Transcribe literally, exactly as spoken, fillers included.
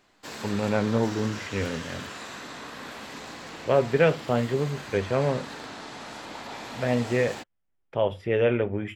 Bunun önemli olduğunu düşünüyorum yani. Valla biraz sancılı bir süreç ama bence tavsiyelerle bu iş